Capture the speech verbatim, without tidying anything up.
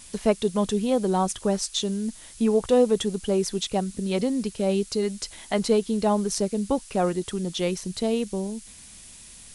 Affected not to hear the last question, he walked over to the place which Campany had indicated, and taking down the second book carried it to an adjacent table.